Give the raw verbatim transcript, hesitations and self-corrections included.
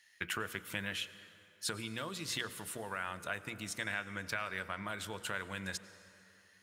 a terrific finish. So he knows he's here for four rounds. I think he's going to have the mentality of, I might as well try to win this.